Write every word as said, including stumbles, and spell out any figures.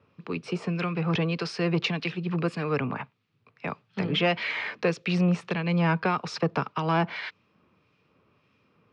pojící syndrom, vyhoření, to si většina těch lidí vůbec neuvědomuje. Jo. Hmm. Takže to je spíš z mé strany nějaká osvěta, ale